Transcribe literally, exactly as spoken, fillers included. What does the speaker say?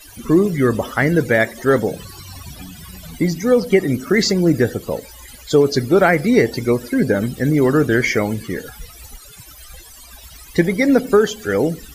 Prove your behind-the-back dribble. These drills get increasingly difficult, so it's a good idea to go through them in the order they're shown here. To begin the first drill,